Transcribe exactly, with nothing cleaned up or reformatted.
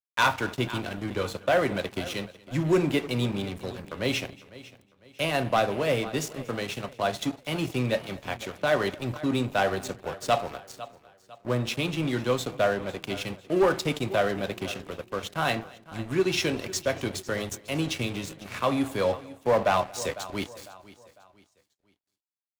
after taking a new dose of thyroid medication, you wouldn't get any meaningful information. And by the way, this information applies to anything that impacts your thyroid, including thyroid support supplements. When changing your dose of thyroid medication or taking thyroid medication for the first time, you really shouldn't expect to experience any changes in how you feel for about six weeks.